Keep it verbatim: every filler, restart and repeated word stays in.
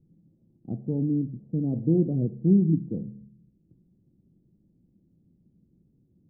atualmente senador da República,